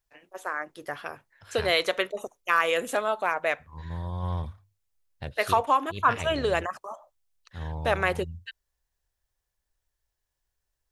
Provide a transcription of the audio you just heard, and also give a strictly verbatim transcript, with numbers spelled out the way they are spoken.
ภาษาอังกฤษอะค่ะส่วนใหญ่ครับจะเป็นภาษากายกันซะมากกว่าแบบอ๋อแบบแต่เขียนเขาพร้อมให้อธิความช่วยเหลืบายเลยอนะคะอ๋แบบหมายถึงอ